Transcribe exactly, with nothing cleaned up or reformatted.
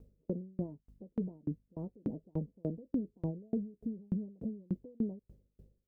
เป็นอย่างปัจจุบันแล้วเป็นอาจารย์สอนได้ปีปลายแล้วอยู่ที่โรงเรียนมัธยมต้นใน